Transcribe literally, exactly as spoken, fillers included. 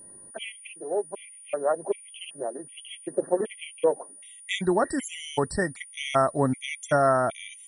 And what is your take uh, on uh,